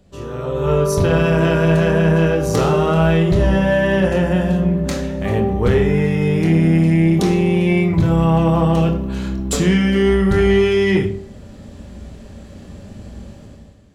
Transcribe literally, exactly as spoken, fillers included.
Just as I am, and waiting not to